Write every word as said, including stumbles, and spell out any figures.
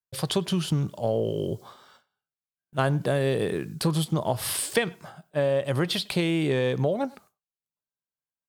fra to tusind og nej, to tusind og fem uh, af Richard K. Uh, Morgan.